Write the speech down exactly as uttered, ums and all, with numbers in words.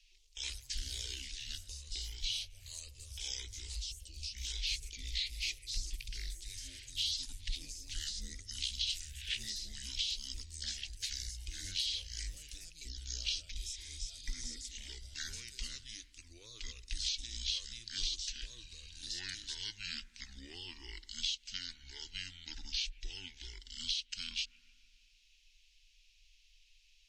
Es que